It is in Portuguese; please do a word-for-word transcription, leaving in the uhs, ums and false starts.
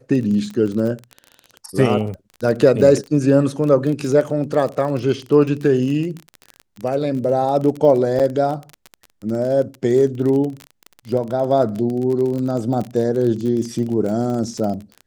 características, né? Sim. Lá, daqui a sim. dez, quinze anos, quando alguém quiser contratar um gestor de T I, vai lembrar do colega, né, Pedro, jogava duro nas matérias de segurança,